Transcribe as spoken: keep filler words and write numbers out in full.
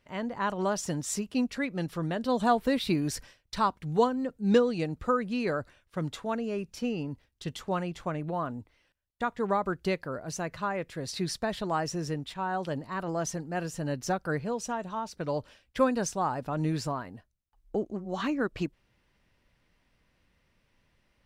and adolescents seeking treatment for mental health issues topped one million per year from twenty eighteen to twenty twenty-one. Doctor Robert Dicker, a psychiatrist who specializes in child and adolescent medicine at Zucker Hillside Hospital, joined us live on Newsline. Why are people